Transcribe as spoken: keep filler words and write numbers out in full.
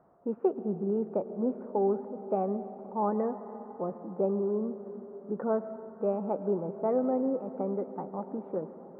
He said he believed that Miss Ho's stamp honour was genuine because there had been a ceremony attended by officials.